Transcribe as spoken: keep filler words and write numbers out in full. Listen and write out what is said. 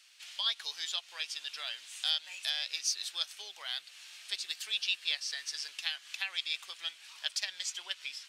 Michael, who's operating the drone, um, uh, it's, it's worth four grand, fitted with three G P S sensors and ca carry the equivalent of ten Mister Whippies.